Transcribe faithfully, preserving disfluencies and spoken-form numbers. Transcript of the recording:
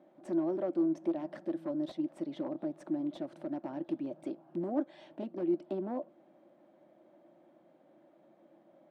Nationalrat und Direktor von der Schweizerischen Arbeitsgemeinschaft von den Berggebieten. Nur bleibt noch Leute immer